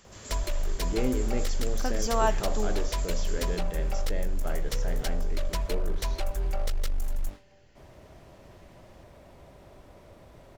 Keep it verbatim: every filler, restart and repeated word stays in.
Again, it makes more Как sense to дела, help Петух? others first rather than stand by the sidelines taking photos.